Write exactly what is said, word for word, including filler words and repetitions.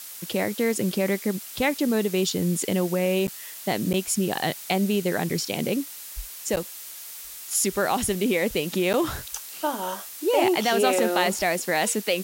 characters and character character motivations in a way that makes me envy their understanding. So super awesome to hear. Thank you. Oh, yeah, and that was you. also five stars for us. So thanks.